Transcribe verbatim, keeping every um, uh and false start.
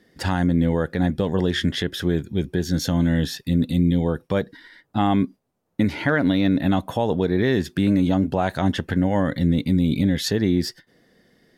time in Newark, and I built relationships with with business owners in, in Newark. But um, inherently, and, and I'll call it what it is, being a young Black entrepreneur in the in the inner cities,